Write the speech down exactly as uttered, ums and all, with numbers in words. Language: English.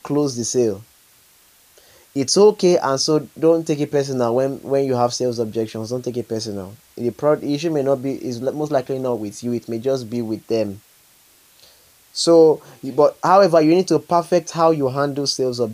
close the sale. It's okay, and so don't take it personal when when you have sales objections. Don't take it personal. The product issue may not be is most likely not with you. It may just be with them. So, but however, you need to perfect how you handle sales objections.